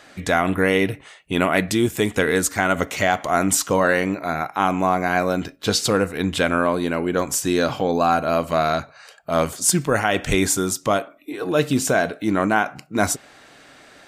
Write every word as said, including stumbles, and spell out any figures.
downgrade. You know, I do think there is kind of a cap on scoring uh, on Long Island, just sort of in general. You know, we don't see a whole lot of uh, of super high paces, but like you said, you know, not necessarily